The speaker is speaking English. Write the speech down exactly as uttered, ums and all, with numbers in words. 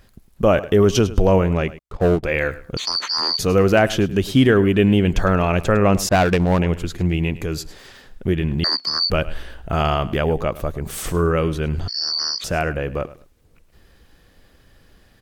but it was just blowing like cold air. So there was actually the heater we didn't even turn on. I turned it on Saturday morning, which was convenient because we didn't need it. But um, yeah, I woke up fucking frozen Saturday. But